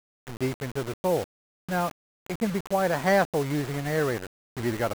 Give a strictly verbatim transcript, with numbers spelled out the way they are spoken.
deep into the soil. Now, it can be quite a hassle using an aerator. You've either got to